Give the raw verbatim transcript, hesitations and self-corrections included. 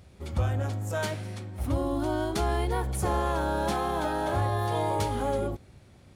Weihnachtszeit, frohe Weihnachtszeit.